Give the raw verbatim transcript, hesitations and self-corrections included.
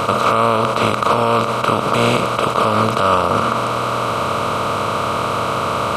allow the God to me to come down.